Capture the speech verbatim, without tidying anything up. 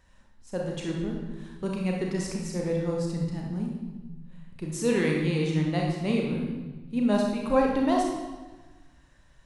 said the trooper, looking at the disconcerted host intently. "Considering he is your next neighbor, he must be quite domestic."